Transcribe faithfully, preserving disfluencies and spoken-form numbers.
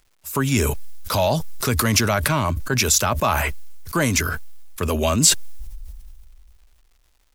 for you. Call, click Grainger dot com, or just stop by. Grainger, for the ones